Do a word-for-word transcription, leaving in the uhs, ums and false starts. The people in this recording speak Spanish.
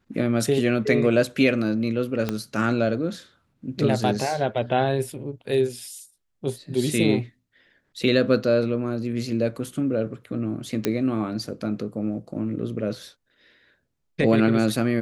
Y además que Sí, yo no tengo eh, las piernas ni los brazos tan largos. la patada, Entonces, la patada es, es, pues, durísimo. sí, sí, la patada es lo más difícil de acostumbrar porque uno siente que no avanza tanto como con los brazos. O bueno, al menos a mí